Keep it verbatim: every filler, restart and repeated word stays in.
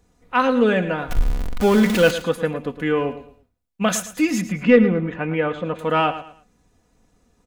Άλλο ένα πολύ κλασικό θέμα το οποίο μαστίζει την gaming μηχανία όσον αφορά